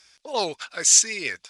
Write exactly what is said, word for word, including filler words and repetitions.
Oh, I see it.